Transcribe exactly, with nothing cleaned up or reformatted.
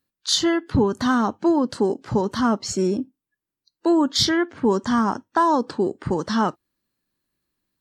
吃葡萄不吐葡萄皮，不吃葡萄倒吐葡萄。